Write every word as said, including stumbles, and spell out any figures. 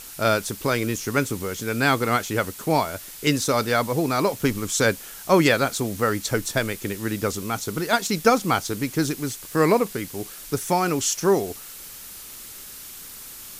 uh, to playing an instrumental version. They're now going to actually have a choir inside the Albert Hall. Now, a lot of people have said, oh, yeah, that's all very totemic and it really doesn't matter. But it actually does matter because it was, for a lot of people, the final straw.